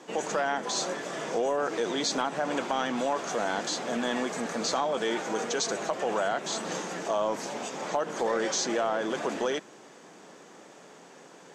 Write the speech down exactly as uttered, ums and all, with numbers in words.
cracks, or at least not having to buy more cracks, and then we can consolidate with just a couple racks of hardcore H C I liquid blade.